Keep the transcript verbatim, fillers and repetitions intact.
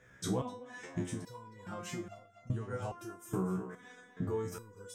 as well, and she was telling me how she how yoga helped her for going through her